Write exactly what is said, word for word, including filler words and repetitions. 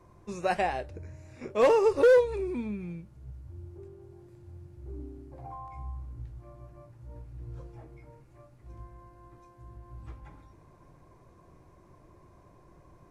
was that? Oh.